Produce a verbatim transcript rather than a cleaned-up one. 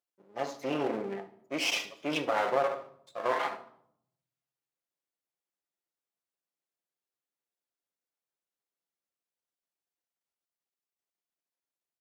الناس دي مفيش مفيش بعدها بصراحة.